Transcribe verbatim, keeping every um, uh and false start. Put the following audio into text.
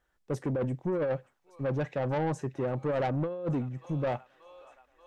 Parce que bah du coup, euh, on va dire qu'avant c'était un peu à la mode et que du coup bah